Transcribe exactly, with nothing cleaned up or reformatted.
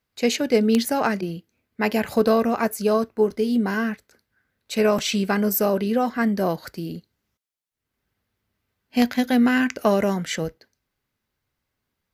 چه شده میرزا علی؟ مگر خدا را از یاد برده ای مرد؟ چرا شیون و زاری راه انداختی؟ حقحق مرد آرام شد.